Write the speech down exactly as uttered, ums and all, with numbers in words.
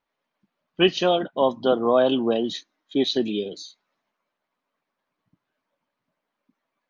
Pritchard of the Royal Welsh Fusiliers.